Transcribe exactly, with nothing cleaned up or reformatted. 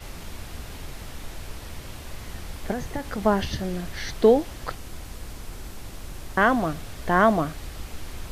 Простоквашино. Что? Тама, Тама.